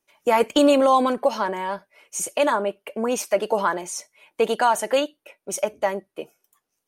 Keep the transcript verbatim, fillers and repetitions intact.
Ja et inimloom on kohaneja, siis enamik mõistagi kohanes, tegi kaasa kõik, mis ette anti.